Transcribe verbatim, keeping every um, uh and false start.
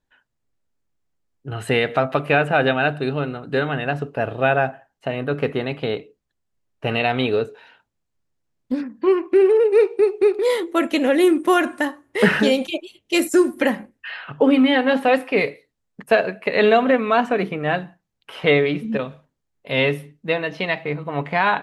No sé, ¿para qué vas a llamar a tu hijo no- de una manera súper rara, sabiendo que tiene que tener amigos? Porque no le importa. Quieren que, que sufra. Uy, mira, no, ¿sabes qué? Sa- que el nombre más original que he visto es de una china que dijo como que, ah,